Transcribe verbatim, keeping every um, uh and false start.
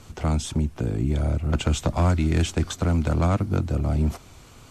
transmite, iar această arie este extrem de largă, de la